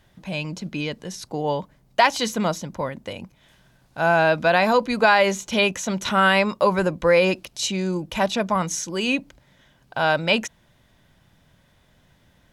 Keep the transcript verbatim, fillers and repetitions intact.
paying to be at this school. That's just the most important thing. Uh, but I hope you guys take some time over the break to catch up on sleep. Uh, make